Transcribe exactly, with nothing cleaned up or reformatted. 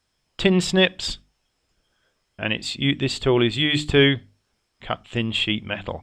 tin snips, and it's this tool is used to cut thin sheet metal.